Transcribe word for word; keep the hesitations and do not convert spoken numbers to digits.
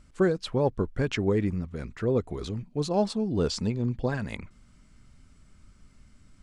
Fritz, while perpetuating the ventriloquism, was also listening and planning.